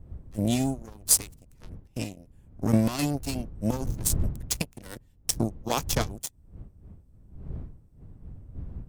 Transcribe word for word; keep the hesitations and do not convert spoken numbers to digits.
a new road safety campaign reminding motorists in particular to watch out